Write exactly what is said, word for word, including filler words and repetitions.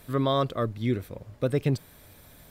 Vermont are beautiful, but they can